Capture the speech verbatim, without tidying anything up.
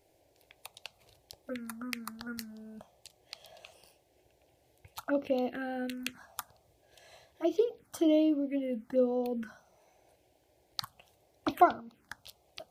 Okay, um, I think today we're gonna build a farm.